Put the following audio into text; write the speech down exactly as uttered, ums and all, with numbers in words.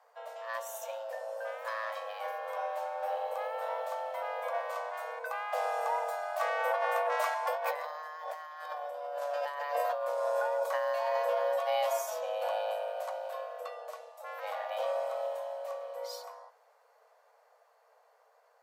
Assim vai evoluir. Cada um dará conta desse feliz.